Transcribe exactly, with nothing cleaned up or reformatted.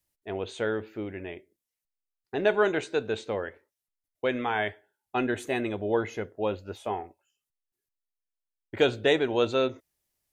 and was served food and ate. I never understood this story when my understanding of worship was the songs. Because David was a